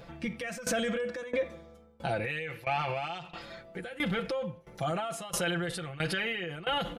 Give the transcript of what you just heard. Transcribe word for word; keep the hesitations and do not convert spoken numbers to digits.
कि कैसे सेलिब्रेट करेंगे। अरे वाह वाह पिताजी, फिर तो बड़ा सा सेलिब्रेशन होना चाहिए, है ना।